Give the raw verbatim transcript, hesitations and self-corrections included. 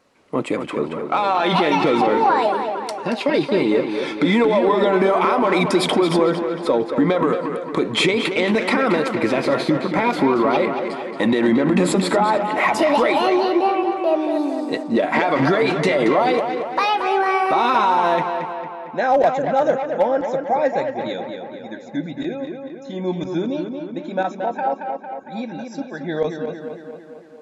Why don't you have a Twizzler? Ah, you can't eat Twizzler. That's right, you can't eat it. But you know what we're going to do? I'm going to eat this Twizzler. So remember, put Jake in the comments because that's our super password, right? And then remember to subscribe and have a great Yeah, have a great day, right? Bye, everyone. Bye. Now watch another fun surprise egg video. Either Scooby-Doo, Team Umizoomi, Mickey Mouse Clubhouse, or even the superheroes.